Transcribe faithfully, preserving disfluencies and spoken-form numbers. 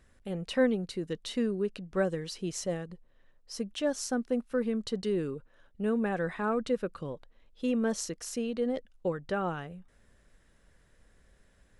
And turning to the two wicked brothers, he said, "Suggest something for him to do. No matter how difficult, he must succeed in it or die."